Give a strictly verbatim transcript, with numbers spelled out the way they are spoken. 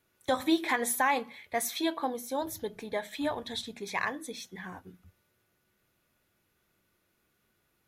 Doch wie kann es sein, dass vier Kommissionsmitglieder vier unterschiedliche Ansichten haben?